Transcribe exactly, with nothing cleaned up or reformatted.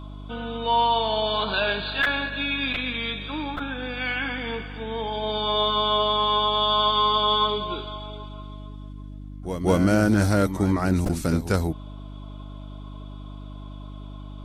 الله شديد العقاب. وما نهاكم عنه فانتهوا